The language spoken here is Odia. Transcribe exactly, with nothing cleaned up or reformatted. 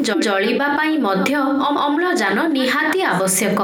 ଜଳିବା ପାଇଁ ମଧ୍ୟ ଅମ୍ଳଜାନ ନିହାତି ଆବଶ୍ୟକ।